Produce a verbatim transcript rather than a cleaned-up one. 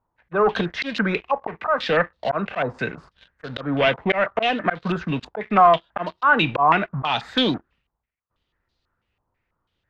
there will continue to be upward pressure on prices. For W Y P R and my producer Luke Spicknall, I'm Anirban Basu.